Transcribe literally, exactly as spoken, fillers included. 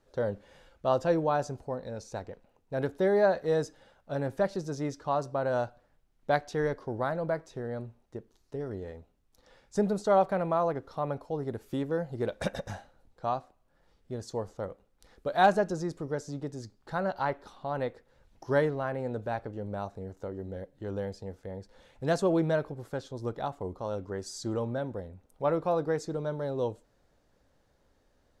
turn. But I'll tell you why it's important in a second. Now, diphtheria is an infectious disease caused by the bacteria Corynebacterium diphtheriae. Symptoms start off kind of mild, like a common cold. You get a fever, you get a cough, you get a sore throat. But as that disease progresses, you get this kind of iconic gray lining in the back of your mouth and your throat, your, your larynx and your pharynx. And that's what we medical professionals look out for. We call it a gray pseudomembrane. Why do we call it a gray pseudomembrane? A little